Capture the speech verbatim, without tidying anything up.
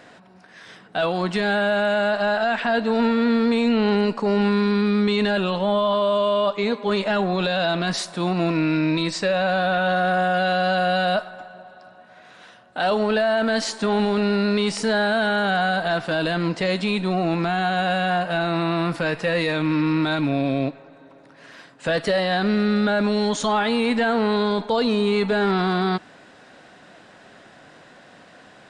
أو جاء أحد منكم من الغائط أو لامستم النساء أو لامستم النساء فلم تجدوا ماء فتيمموا فتيمموا صعيدا طيبا